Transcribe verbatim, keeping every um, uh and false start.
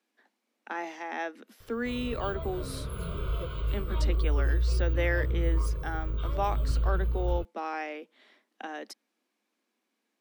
I have three articles in particular. So there is um, a Vox article by uh,